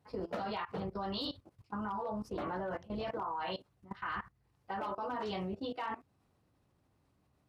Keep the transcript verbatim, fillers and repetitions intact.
ถือเราอยากเรียนตัวนี้น้องๆลงสีมาเลยให้เรียบร้อยนะคะแล้วเราก็มาเรียนวิธีการ